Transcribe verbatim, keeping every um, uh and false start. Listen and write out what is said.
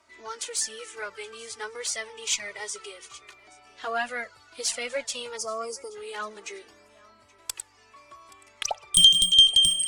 once received Robinho's number seventy shirt as a gift. However, his favorite team has always been Real Madrid.